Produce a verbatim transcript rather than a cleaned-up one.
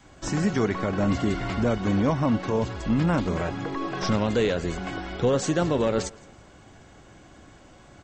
چیزی جوری کردند که در دنیا هم تو ندارد. شنونده عزیز، تا رسیدن به بررسی